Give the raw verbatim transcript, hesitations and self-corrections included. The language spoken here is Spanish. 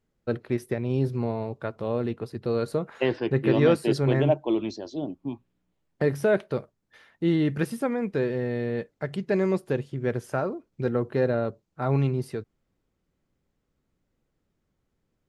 del cristianismo, católicos y todo eso, de que Dios Efectivamente, es un después de la ente. colonización. mm, Exacto. Y precisamente eh, aquí tenemos tergiversado de lo que era a un inicio